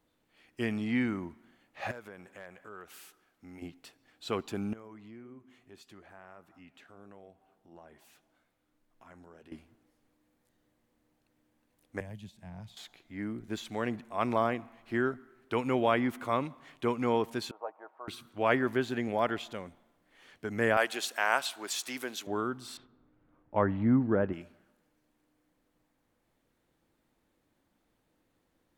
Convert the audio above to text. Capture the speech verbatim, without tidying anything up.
In you, heaven and earth meet. So to know you is to have eternal life. I'm ready. May I just ask you this morning, online, here, don't know why you've come, don't know if this is like your first, why you're visiting Waterstone, but may I just ask with Stephen's words, are you ready?